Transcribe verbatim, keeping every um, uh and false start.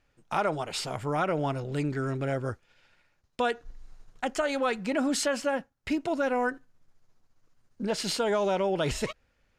I don't want to suffer. I don't want to linger and whatever. But I tell you what, you know who says that? People that aren't necessarily all that old, I think.